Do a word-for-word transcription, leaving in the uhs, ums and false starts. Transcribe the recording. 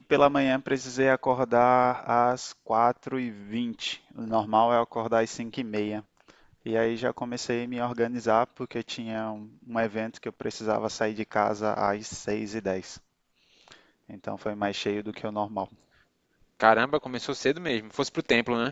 pela manhã precisei acordar às quatro e vinte. O normal é acordar às cinco e meia. E aí já comecei a me organizar porque tinha um, um evento que eu precisava sair de casa às seis e dez. Então foi mais cheio do que o normal. Caramba, começou cedo mesmo. Fosse pro templo, né?